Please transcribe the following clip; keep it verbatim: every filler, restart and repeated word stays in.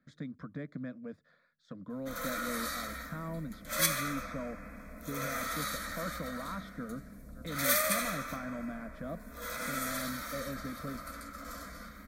interesting predicament with some girls that were out of town and some injuries, so they had just a partial roster in their semifinal matchup, and as they played